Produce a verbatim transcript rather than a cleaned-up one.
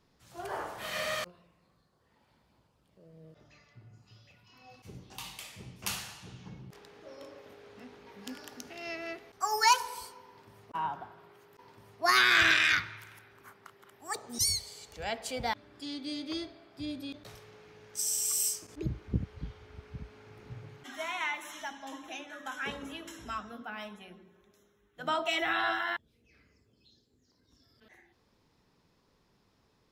Wow! Stretch it out. Do do do do do. Today I see the volcano behind you. Mom, look behind you. The volcano.